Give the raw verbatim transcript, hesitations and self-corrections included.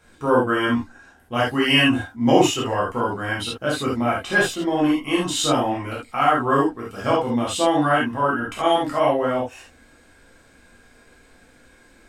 program like we end most of our programs. That's with my testimony in song that I wrote with the help of my songwriting partner, Tom Caldwell.